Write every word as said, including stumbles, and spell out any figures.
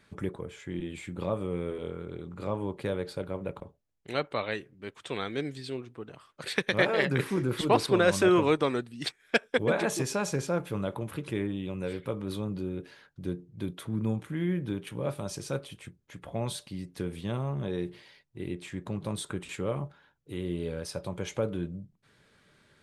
plaît, quoi. Je suis, je suis grave, euh, grave OK avec ça, grave d'accord. Ouais, pareil. Bah écoute, on a la même vision du bonheur. Ouais, de fou, de Je fou, de pense fou. qu'on est On est assez en heureux accord. dans notre vie. Du Ouais, c'est coup. ça, c'est ça. Puis on a compris qu'on n'avait pas besoin de, de, de tout non plus, de, tu vois, enfin, c'est ça, tu, tu, tu prends ce qui te vient et, et tu es content de ce que tu as. Et euh, ça t'empêche pas de